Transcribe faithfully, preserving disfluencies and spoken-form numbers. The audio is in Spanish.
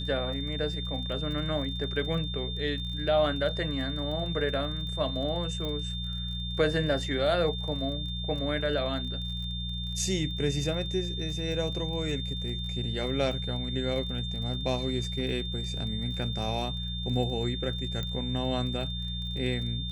ya y mira si compras uno o no. Y te pregunto, eh, ¿la banda tenía nombre? ¿Eran famosos pues en la ciudad o cómo, cómo era la banda? Sí, precisamente ese era otro hobby del que te quería hablar, que va muy ligado con el tema del bajo, y es que pues a mí me encantaba como hobby practicar con una banda. Eh,